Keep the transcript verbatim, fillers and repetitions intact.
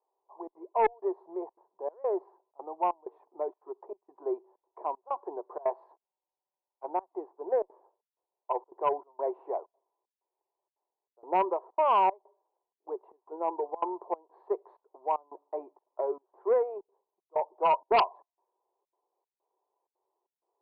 with the oldest myth there is, and the one which most repeatedly comes up in the press, and that is the myth of the golden ratio. The number five, which is the number one point six one eight zero three, dot, dot, dot.